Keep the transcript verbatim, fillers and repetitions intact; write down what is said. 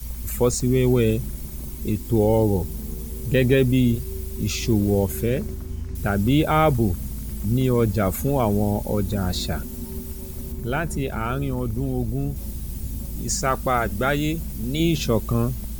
ìfọ́síwẹ́wẹ́ ètò ọrọ̀ gẹ́gẹ́ bí ìṣòwò ọ̀fẹ́ tàbí ààbò ní ọjà fún àwọn ọjà àṣà. Láti àárín ọdún ogún, ìsapá àgbáyé ní ìṣọ̀kan